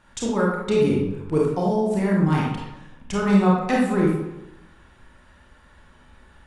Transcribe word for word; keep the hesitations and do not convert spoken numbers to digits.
to work digging with all their might, turning up every